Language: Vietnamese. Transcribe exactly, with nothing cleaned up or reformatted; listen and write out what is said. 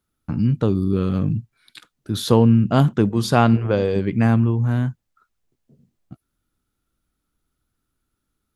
Hẳn từ ờ, từ Seoul á, từ Busan về Việt Nam luôn ha.